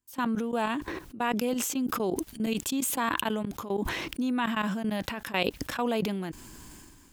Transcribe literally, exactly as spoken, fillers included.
सामरुआ बाघेल सिंहखौ नैथि शाह आलमखौ निमाहा होनो थाखाय खावलायदोंमोन।